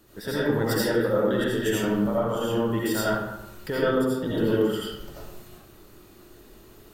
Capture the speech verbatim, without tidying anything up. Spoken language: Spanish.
Pues era comercial para PlayStation, para PlayStation, Pixar, que eran los entre otros.